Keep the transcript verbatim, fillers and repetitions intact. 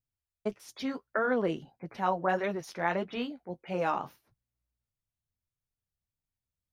It's too early to tell whether the strategy will pay off.